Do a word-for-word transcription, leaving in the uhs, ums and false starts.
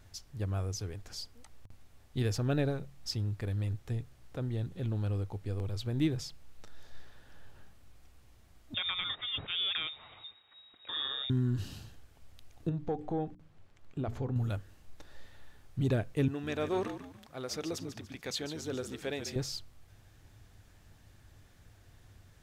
llamadas de ventas. Y de esa manera se incremente también el número de copiadoras vendidas. Um, un poco la fórmula. Mira, el numerador, al hacer las multiplicaciones de las diferencias,